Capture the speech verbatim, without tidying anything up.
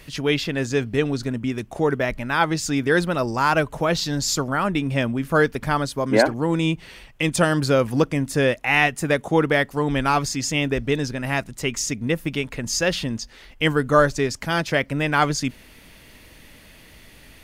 situation as if Ben was going to be the quarterback. And obviously there's been a lot of questions surrounding him. We've heard the comments about Mister Yeah. Rooney in terms of looking to add to that quarterback room and obviously saying that Ben is going to have to take significant concessions in regards to his contract. And then obviously